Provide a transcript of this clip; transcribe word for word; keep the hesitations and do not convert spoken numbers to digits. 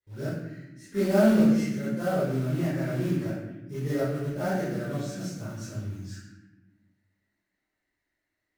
spiegando che si trattava di una mia cara amica e della proprietaria della nostra stanza a Minsk.